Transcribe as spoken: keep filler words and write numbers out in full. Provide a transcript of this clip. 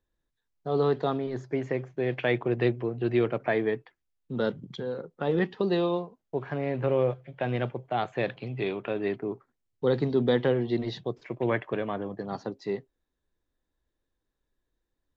তাহলে হয়তো আমি স্পেস এক্স এ ট্রাই করে দেখবো, যদি ওটা প্রাইভেট। বাট প্রাইভেট হলেও ওখানে ধরো একটা নিরাপত্তা আছে আর কি, যে ওটা যেহেতু ওরা কিন্তু বেটার জিনিসপত্র প্রোভাইড করে মাঝে মধ্যে নাসার চেয়ে।